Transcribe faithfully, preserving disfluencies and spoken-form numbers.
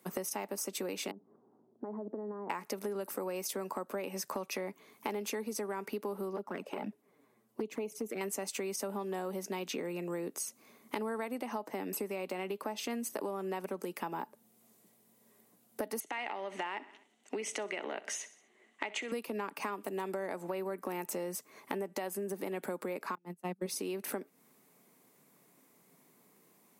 with this type of situation. My husband and I actively look for ways to incorporate his culture and ensure he's around people who look like him. We traced his ancestry so he'll know his Nigerian roots, and we're ready to help him through the identity questions that will inevitably come up. But despite all of that, we still get looks. I truly cannot count the number of wayward glances and the dozens of inappropriate comments I've received from